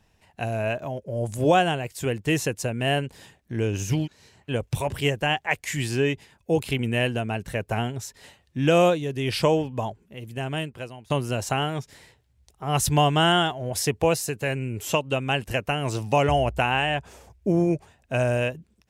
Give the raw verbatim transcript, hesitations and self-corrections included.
Euh, on, on voit dans l'actualité cette semaine le zoo, le propriétaire accusé au criminel de maltraitance. Là, il y a des choses, bon, évidemment, une présomption d'innocence. En ce moment, on ne sait pas si c'était une sorte de maltraitance volontaire ou euh,